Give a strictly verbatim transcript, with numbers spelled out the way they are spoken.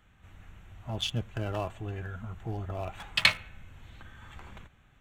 I'll snip that off later or pull it off.